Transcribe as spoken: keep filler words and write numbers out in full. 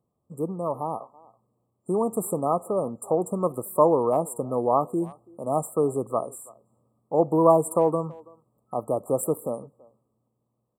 He didn't know how. He went to Sinatra and told him of the faux arrest in Milwaukee and asked for his advice. Old Blue Eyes told him, "I've got just the thing."